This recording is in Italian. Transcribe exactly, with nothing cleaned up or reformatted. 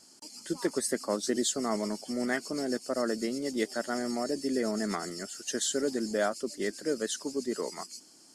Tutte queste cose risuonavano come un'eco nelle parole degne di eterna memoria di Leone Magno, successore del beato Pietro e vescovo di Roma.